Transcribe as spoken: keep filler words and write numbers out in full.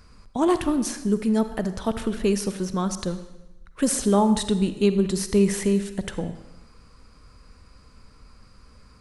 All at once, looking up at the thoughtful face of his master, Chris longed to be able to stay safe at home.